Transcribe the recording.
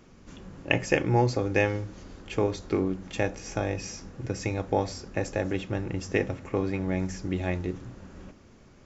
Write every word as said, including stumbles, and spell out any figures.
except most of them chose to chastise the Singapore's establishment instead of closing ranks behind it